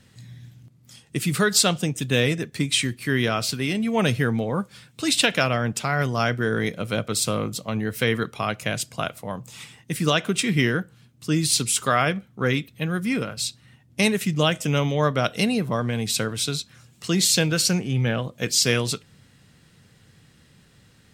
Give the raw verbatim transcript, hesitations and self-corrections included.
If you've heard something today that piques your curiosity and you want to hear more, please check out our entire library of episodes on your favorite podcast platform. If you like what you hear, please subscribe, rate, and review us. And if you'd like to know more about any of our many services, please send us an email at sales